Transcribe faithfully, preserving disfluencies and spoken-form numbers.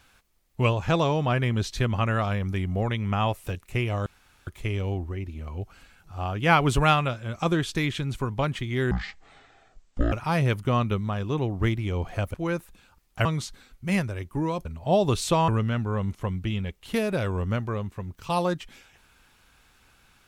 Well, hello, my name is Tim Hunter. I am the morning mouth at K R K O Radio. Uh, yeah, I was around uh, other stations for a bunch of years, but I have gone to my little radio heaven with songs, man, that I grew up in. All the songs, I remember them from being a kid. I remember them from college.